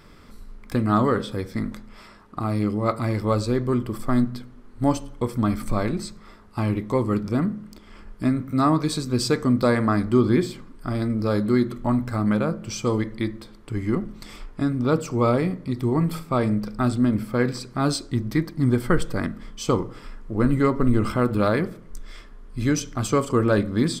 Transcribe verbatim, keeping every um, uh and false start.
ten hours, I think. I, wa I was able to find most of my files. I recovered them, and now this is the second time I do this, and I do it on camera to show it to you, and that's why it won't find as many files as it did in the first time. So when you open your hard drive, use a software like this